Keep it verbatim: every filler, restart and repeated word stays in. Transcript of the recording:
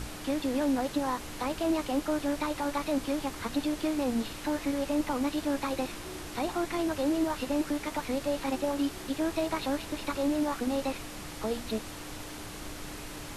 きゅうじゅうよんのいちは、外見や健康状態等がせんきゅうひゃくはちじゅうきゅうねんに失踪する以前と同じ状態です。再崩壊の原因は自然風化と推定されており、異常性が消失した原因は不明です。ごいち